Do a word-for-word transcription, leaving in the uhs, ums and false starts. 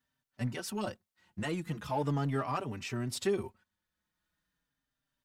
And guess what? Now you can call them on your auto insurance too.